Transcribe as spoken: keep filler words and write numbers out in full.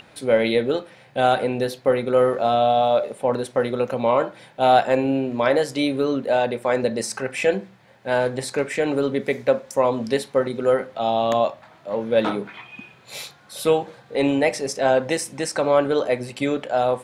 variable uh, in this particular uh, for this particular command, uh, and minus d will uh, define the description. Uh, description will be picked up from this particular uh, uh, value. So in next uh, this this command will execute uh,